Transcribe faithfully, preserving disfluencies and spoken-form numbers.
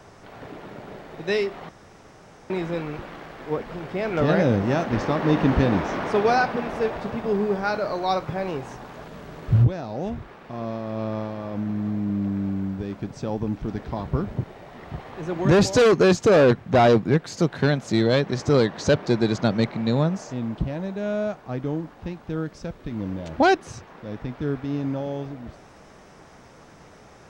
They pennies in what in Canada, Canada, right? Yeah, they stopped making pennies. So what happens to, to people who had a lot of pennies? Well, um, they could sell them for the copper. Is it worth they're more? still they're still valuable. They're still currency, right? They still are accepted. They're just not making new ones. In Canada, I don't think they're accepting them now. What? I think they're being all